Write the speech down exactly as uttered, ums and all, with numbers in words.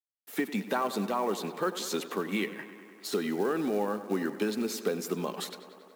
fifty thousand dollars in purchases per year, so you earn more where your business spends the most.